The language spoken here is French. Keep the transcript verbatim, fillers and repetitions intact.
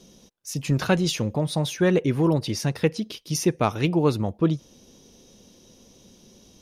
C'est une tradition consensuelle et volontiers syncrétique qui sépare rigoureusement politique